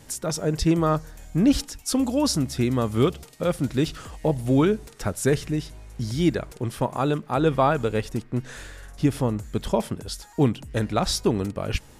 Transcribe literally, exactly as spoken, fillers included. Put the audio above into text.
dass ein Thema nicht zum großen Thema wird, öffentlich, obwohl tatsächlich jeder und vor allem alle Wahlberechtigten hiervon betroffen ist und Entlastungen beispielsweise